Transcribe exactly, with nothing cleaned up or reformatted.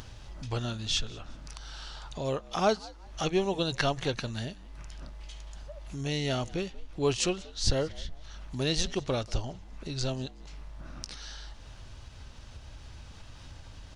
बना इंशाल्लाह। और आज अभी हम लोगों ने काम क्या करना है, मैं यहाँ पे वर्चुअल सर्च मैनेजर के ऊपर आता हूँ। एग्जाम